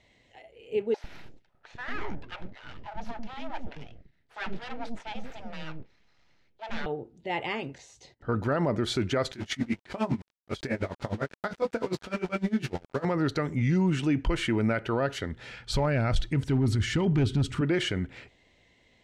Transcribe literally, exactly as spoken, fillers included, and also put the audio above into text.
it was fun. It was okay with me. So I kind of was tasting that, you know, that angst. Her grandmother suggested she become a stand-up comic. I thought that was kind of unusual. Grandmothers don't usually push you in that direction. So I asked if there was a show business tradition.